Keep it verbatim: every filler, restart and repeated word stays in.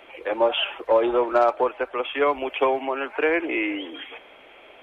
Hemos oído una fuerte explosión, mucho humo en el tren y